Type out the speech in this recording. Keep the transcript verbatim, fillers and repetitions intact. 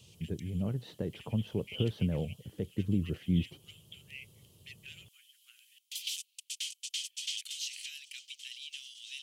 the United States consulate personnel effectively refused.